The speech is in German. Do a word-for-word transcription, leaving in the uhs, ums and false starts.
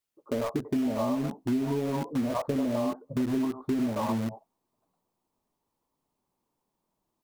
Kapitan Union Nacional Revolucionaria.